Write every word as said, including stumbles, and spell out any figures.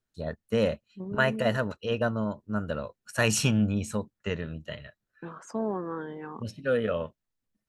やって、う毎回多ん。分映画の、なんだろう、最新に沿ってるみたいな。あ、そうなんや。面白いよ。